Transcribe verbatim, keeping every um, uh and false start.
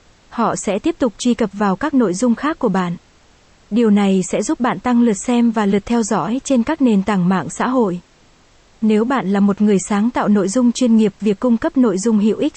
Họ sẽ tiếp tục truy cập vào các nội dung khác của bạn. Điều này sẽ giúp bạn tăng lượt xem và lượt theo dõi trên các nền tảng mạng xã hội. Nếu bạn là một người sáng tạo nội dung chuyên nghiệp, việc cung cấp nội dung hữu ích